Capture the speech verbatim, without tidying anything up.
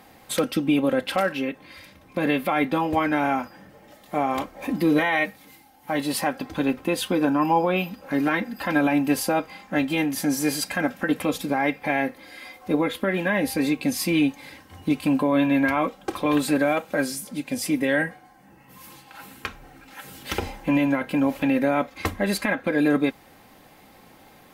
so to be able to charge it. But if I don't want to uh, do that, I just have to put it this way, the normal way. I line, kind of line this up. Again, since this is kind of pretty close to the iPad, it works pretty nice. As you can see, you can go in and out, close it up, as you can see there. And then I can open it up. I just kind of put a little bit